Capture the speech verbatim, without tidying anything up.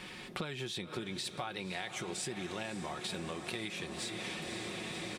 Pleasures including spotting actual city landmarks and locations.